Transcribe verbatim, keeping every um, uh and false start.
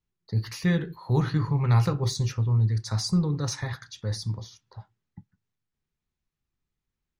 Тэгэхээр хөөрхий хүмүн алга болсон чулуунуудыг цасан дундаас хайх гэж байсан бололтой.